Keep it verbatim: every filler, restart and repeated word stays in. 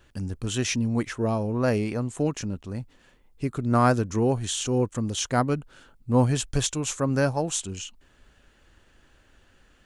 In the position in which Raoul lay, unfortunately, he could neither draw his sword from the scabbard nor his pistols from their holsters.